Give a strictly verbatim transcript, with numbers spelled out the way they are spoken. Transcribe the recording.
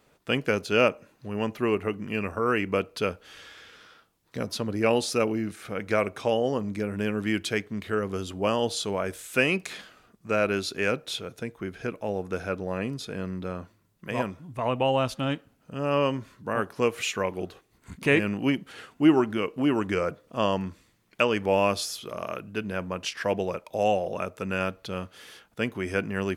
I think that's it. We went through it in a hurry, but uh, got somebody else that we've got to call and get an interview taken care of as well. So I think that is it. I think we've hit all of the headlines. And, uh, man. Volleyball last night? Um, Briarcliff struggled. Okay. And we we were good. We were good. Um, Ellie Voss uh, didn't have much trouble at all at the net. Uh, I think we hit nearly